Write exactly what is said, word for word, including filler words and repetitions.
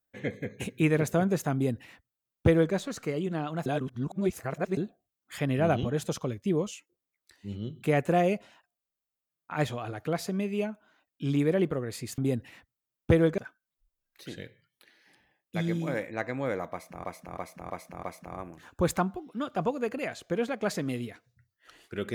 Y de restaurantes también. Pero el caso es que hay una, una generada uh-huh. por estos colectivos uh-huh. que atrae a eso, a la clase media liberal y progresista también. Pero el sí. sí. La, y... que mueve, la que mueve la pasta, pasta, pasta, pasta, pasta, vamos. Pues tampoco, no, tampoco te creas, pero es la clase media. Pero que